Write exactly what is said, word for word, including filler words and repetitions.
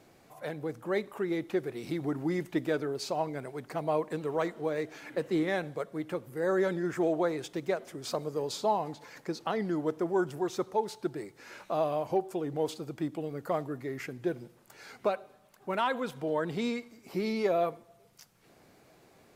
And with great creativity, he would weave together a song and it would come out in the right way at the end. But we took very unusual ways to get through some of those songs because I knew what the words were supposed to be. Uh, hopefully most of the people in the congregation didn't. But when I was born, he, he uh,